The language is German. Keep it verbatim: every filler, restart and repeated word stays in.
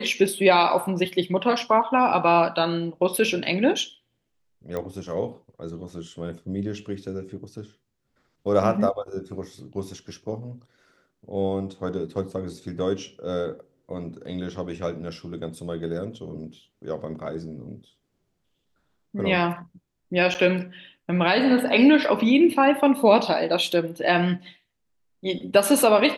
bist du ja offensichtlich Muttersprachler, aber dann Russisch und Englisch. Ja, Russisch auch. Also Russisch, meine Familie spricht ja sehr viel Russisch. Oder hat Mhm. damals sehr viel Russ- Russisch gesprochen. Und heute, heutzutage ist es viel Deutsch. Äh, und Englisch habe ich halt in der Schule ganz normal gelernt und ja, beim Reisen und genau. Ja, ja, stimmt. Beim Reisen ist Englisch auf jeden Fall von Vorteil, das stimmt. Ähm, das ist aber richtig.